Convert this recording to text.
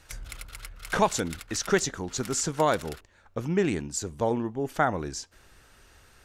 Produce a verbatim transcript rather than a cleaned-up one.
Cotton is critical to the survival of millions of vulnerable families.